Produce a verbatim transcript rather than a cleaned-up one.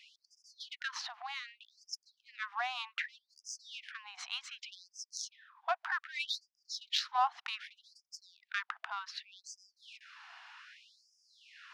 heat gust of wind, and the rain turning aside from these easy tasks, what preparation should sloth be for the I propose to you?